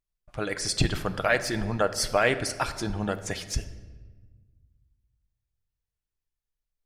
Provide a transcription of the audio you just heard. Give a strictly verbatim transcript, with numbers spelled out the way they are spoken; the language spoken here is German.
Abfall existierte von dreizehnhundertzwei bis achtzehnhundertsechzehn.